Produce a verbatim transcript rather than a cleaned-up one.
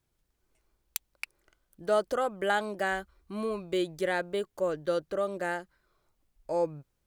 Dotoro blangga mu be gira beko dotoro ngga o